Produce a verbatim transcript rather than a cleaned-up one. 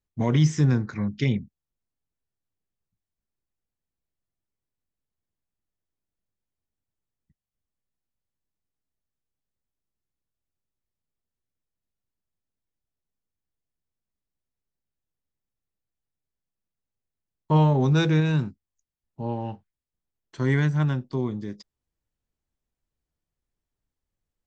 머리 쓰는 그런 게임. 어, 오늘은, 어, 저희 회사는 또 이제